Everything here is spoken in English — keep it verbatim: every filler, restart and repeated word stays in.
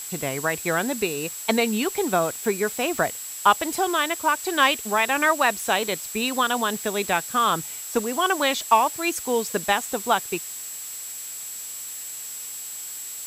today right here on The Bee, and then you can vote for your favorite. Up until nine o'clock tonight, right on our website, it's B one oh one Philly dot com. So we want to wish all three schools the best of luck because